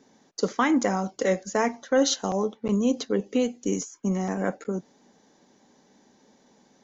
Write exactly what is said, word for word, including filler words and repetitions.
To find out the exact threshold, we need to repeat this in a repro